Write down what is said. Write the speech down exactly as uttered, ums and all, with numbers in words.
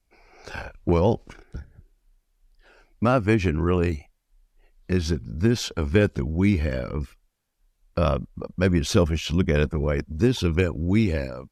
Well, my vision really is that this event that we have, uh, maybe it's selfish to look at it the way, this event we have